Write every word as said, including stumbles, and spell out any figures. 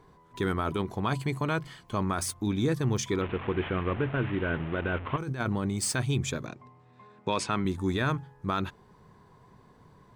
که به مردم کمک می‌کند تا مسئولیت مشکلات خودشان را بپذیرند و در کار درمانی سهیم شوند. باز هم می‌گویم من